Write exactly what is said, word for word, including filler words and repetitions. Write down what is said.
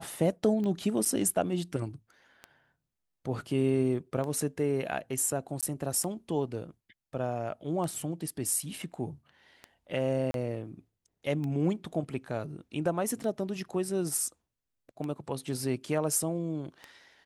afetam no que você está meditando. Porque para você ter a- essa concentração toda para um assunto específico, é muito complicado. Ainda mais se tratando de coisas, como é que eu posso dizer, que elas são